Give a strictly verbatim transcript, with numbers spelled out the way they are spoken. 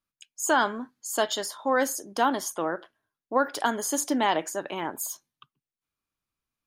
Some, such as Horace Donisthorpe, worked on the systematics of ants.